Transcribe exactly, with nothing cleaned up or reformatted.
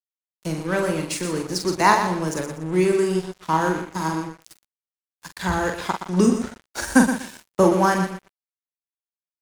And really and truly, this was that one was a really hard um, a card loop, but one